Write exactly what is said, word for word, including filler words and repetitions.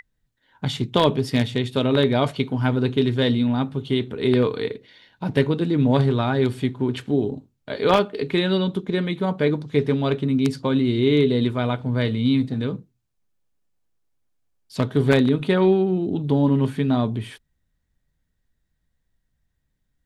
Achei top, assim, achei a história legal. Fiquei com raiva daquele velhinho lá, porque eu, eu- até quando ele morre lá, eu fico, tipo, eu querendo ou não, tu cria meio que um apego, porque tem uma hora que ninguém escolhe ele, aí ele vai lá com o velhinho, entendeu? Só que o velhinho que é o, o dono no final, bicho.